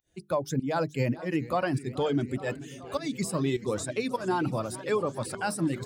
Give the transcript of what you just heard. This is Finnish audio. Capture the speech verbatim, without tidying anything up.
leikkauksen jälkeen eri karenssitoimenpiteet kaikissa liigoissa, ei vain N H L:ssä, Euroopassa, S M Liigassa,